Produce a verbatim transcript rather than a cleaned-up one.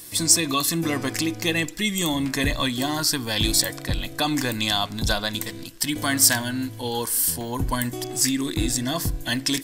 Option से Gaussian blur पर click करें, प्रीव्यू ऑन करें और यहाँ से वैल्यू सेट कर लें। कम करनी है आपने, ज़्यादा नहीं करनी। थ्री पॉइंट सेवन और four point zero is enough and click